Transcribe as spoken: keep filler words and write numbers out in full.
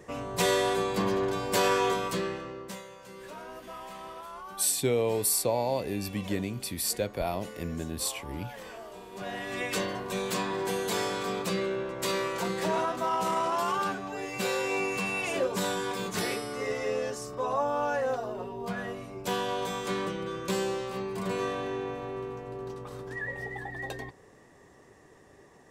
So Saul is beginning to step out in ministry.